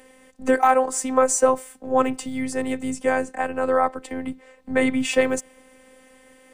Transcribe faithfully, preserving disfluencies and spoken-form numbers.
There, I don't see myself wanting to use any of these guys at another opportunity. Maybe Sheamus.